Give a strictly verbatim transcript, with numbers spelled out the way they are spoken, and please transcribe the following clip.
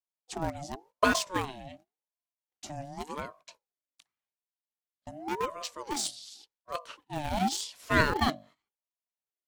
It's one of the best way to live it out. The metaverse for this book is from